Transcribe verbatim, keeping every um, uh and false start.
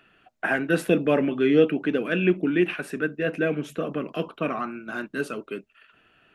هندسه البرمجيات وكده، وقال لي كليه حاسبات دي هتلاقي مستقبل اكتر عن هندسه وكده.